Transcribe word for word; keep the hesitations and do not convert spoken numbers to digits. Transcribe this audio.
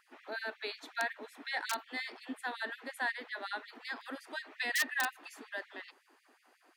Page पर, उसपे आपने इन सवालों के सारे जवाब लिखने हैं और उसको एक पैराग्राफ की सूरत में लिखना।